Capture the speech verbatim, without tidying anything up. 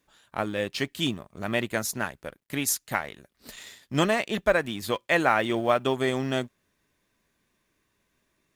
al cecchino, l'American Sniper, Chris Kyle. Non è il paradiso, è l'Iowa, dove un